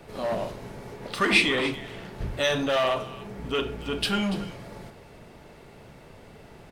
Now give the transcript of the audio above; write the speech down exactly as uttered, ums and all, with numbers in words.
uh, appreciate. And uh, the the two